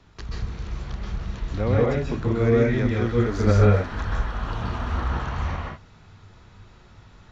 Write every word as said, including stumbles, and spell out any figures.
Давайте поговорим, я только за.